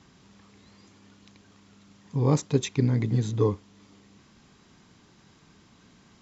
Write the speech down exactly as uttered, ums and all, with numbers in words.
ласточкино гнездо